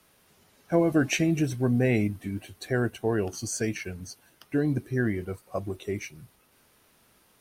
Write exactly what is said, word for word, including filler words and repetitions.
However, changes were made due to territorial cessations during the period of publication.